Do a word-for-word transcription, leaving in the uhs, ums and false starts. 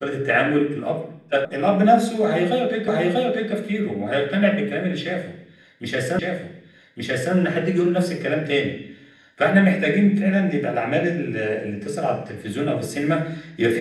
طريقه التعامل الاب الاب نفسه هيغير طريقه هيغير طريقه تفكيره وهيقتنع بالكلام اللي شافه مش هيستنى شافه مش هيستنى ان حد يجي يقول نفس الكلام تاني. فاحنا محتاجين فعلا يبقى الاعمال اللي بتظهر على التلفزيون او في السينما يبقى